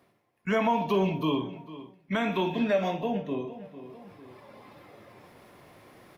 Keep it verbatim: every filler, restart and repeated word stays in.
Lemon dondu. Mən dondum, lemon dondu.